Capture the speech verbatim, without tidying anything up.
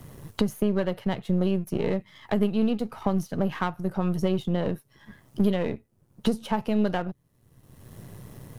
just see where the connection leads you. I think you need to constantly have the conversation of, you know, just check in with them.